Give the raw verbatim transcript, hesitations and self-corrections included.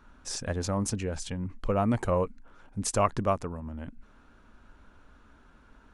at his own suggestion, put on the coat, and stalked about the room in it.